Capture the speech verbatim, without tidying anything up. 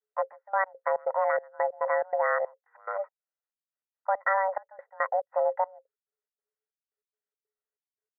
että suorittaisi elämänvoitteella realismin. Kun aloin tutustua itseni kehittämään,